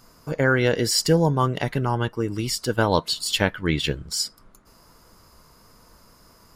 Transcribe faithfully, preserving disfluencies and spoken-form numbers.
area is still among economically least developed Czech regions.